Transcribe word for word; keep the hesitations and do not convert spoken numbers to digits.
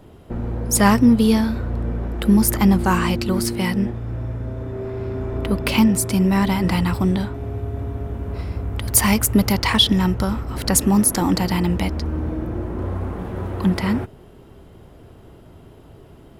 Sagen wir, du musst eine Wahrheit loswerden. Du kennst den Mörder in deiner Runde. Du zeigst mit der Taschenlampe auf das Monster unter deinem Bett. Und dann?